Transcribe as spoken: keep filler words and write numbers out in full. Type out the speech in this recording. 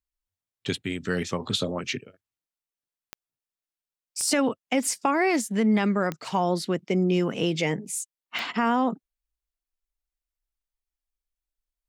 just be very focused on what you're doing. So as far as the number of calls with the new agents, how